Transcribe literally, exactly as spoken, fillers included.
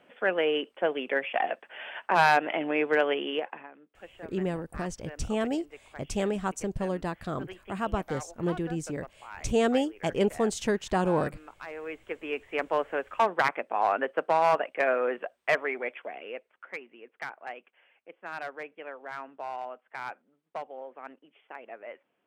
relate to leadership, um, and we really um, push them. Email request at Tammy at Tammy Hotson Pillar dot com. Really or how about this? I'm going to do it easier. Tammy at influence church dot org. Um, I always give the example, so it's called racquetball, and it's a ball that goes every which way. It's crazy. It's got like, it's not a regular round ball. It's got bubbles on each side of it.